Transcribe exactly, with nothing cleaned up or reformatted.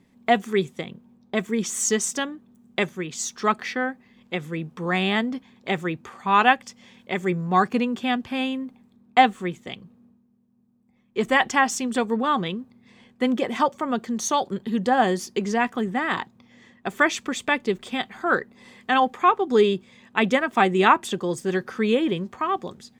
Everything, every system, every structure, every brand, every product, every marketing campaign, everything. If that task seems overwhelming, then get help from a consultant who does exactly that. A fresh perspective can't hurt, and will probably identify the obstacles that are creating problems.